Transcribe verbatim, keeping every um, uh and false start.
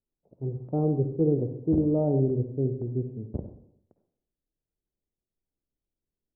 and found the cylinder still lying in the same position.